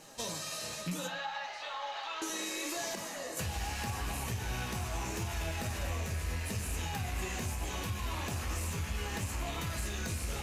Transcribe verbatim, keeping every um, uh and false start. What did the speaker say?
But I don't believe it.